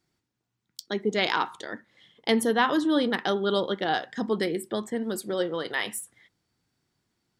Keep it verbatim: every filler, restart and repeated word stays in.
like the day after. And so that was really a little, like a couple days built in was really, really nice.